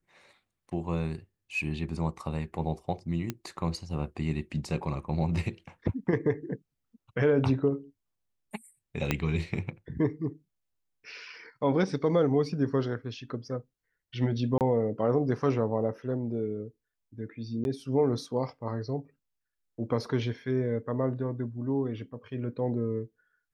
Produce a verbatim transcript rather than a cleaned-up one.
pour, euh, je- j'ai besoin de travailler pendant trente minutes, comme ça, ça va payer les pizzas qu'on a commandées. Elle a dit quoi? Elle a rigolé. En vrai, c'est pas mal. Moi aussi, des fois, je réfléchis comme ça. Je me dis, bon, euh, par exemple, des fois, je vais avoir la flemme de, de cuisiner, souvent le soir, par exemple, ou parce que j'ai fait euh, pas mal d'heures de boulot et j'ai pas pris le temps de,